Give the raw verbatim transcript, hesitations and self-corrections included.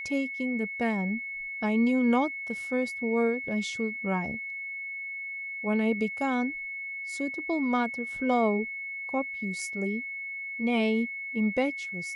taking the pen, I knew not the first word I should write. When I began, suitable matter flowed copiously, nay, impetuously.